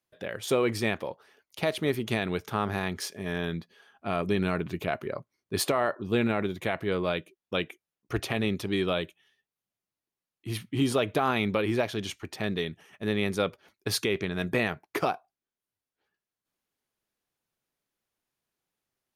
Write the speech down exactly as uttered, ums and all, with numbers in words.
there. So example, Catch Me If You Can with Tom Hanks and uh, Leonardo DiCaprio. They start with Leonardo DiCaprio like like pretending to be like he's he's like dying, but he's actually just pretending, and then he ends up escaping, and then bam, cut.